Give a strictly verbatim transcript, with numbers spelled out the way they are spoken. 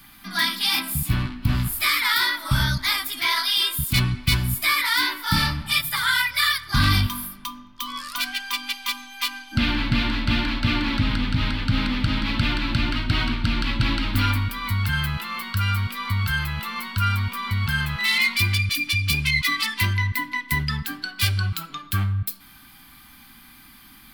Blankets, instead of full empty bellies, instead of full, it's the hard knock life.